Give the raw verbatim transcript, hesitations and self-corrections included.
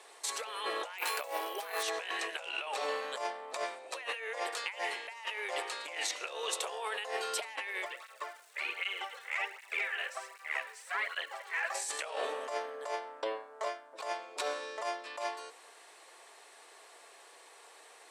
Strong like a watchman alone, weathered and battered, his clothes torn and tattered, faded and fearless and silent as stone.